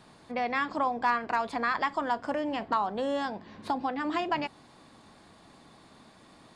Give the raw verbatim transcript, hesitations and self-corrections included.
เดินหน้าโครงการเราชนะและคนละครึ่งอย่างต่อเนื่องส่งผลทำให้บรรยากาศ